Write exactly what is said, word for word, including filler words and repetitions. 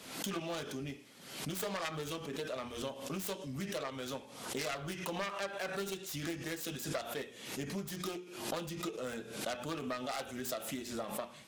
Tout le monde est étonné. Nous sommes à la maison, peut-être à la maison. Nous sommes huit à la maison. Et à huit, comment elle peut se tirer d'elle de cette affaire? Et pour dire que, on dit que euh, après le manga a violé sa fille et ses enfants.